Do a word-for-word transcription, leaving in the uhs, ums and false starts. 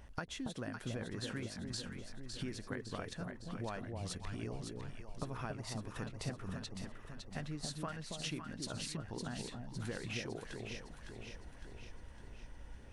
I choose Lamb for various reasons. He is a great writer, wide in his appeal, of a highly sympathetic temperament, and his finest achievements are simple and very short.